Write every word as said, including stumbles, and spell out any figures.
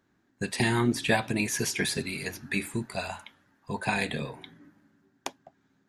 The town's Japanese sister city is Bifuka, Hokkaido.